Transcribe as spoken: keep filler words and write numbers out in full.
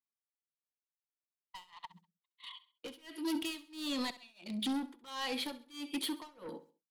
এছাড়া তুমি কি এমনি মানে জুট বা এসব দিয়ে কিছু করো?